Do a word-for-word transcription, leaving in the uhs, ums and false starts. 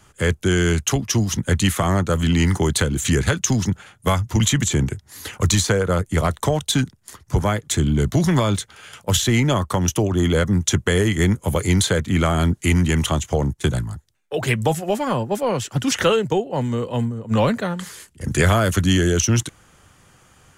at øh, to tusind af de fanger, der ville indgå i tallet fire tusind fem hundrede, var politibetjente. Og de sad der i ret kort tid på vej til øh, Buchenwald, og senere kom en stor del af dem tilbage igen og var indsat i lejren inden hjemtransporten til Danmark. Okay, hvorfor, hvorfor, hvorfor har du skrevet en bog om, om, om nøgengarn? Jamen, det har jeg, fordi jeg synes,